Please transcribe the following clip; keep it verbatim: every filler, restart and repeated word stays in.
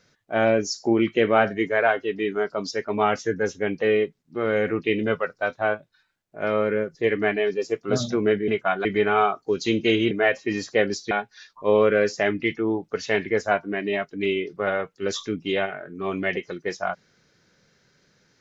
अ, school के बाद भी घर आके भी मैं कम से कम आठ से दस घंटे रूटीन में पढ़ता था। और फिर मैंने जैसे प्लस टू हाँ। में भी निकाला बिना कोचिंग के ही मैथ फिजिक्स केमिस्ट्री, और सेवेंटी टू परसेंट के साथ मैंने अपनी प्लस टू किया नॉन मेडिकल के साथ।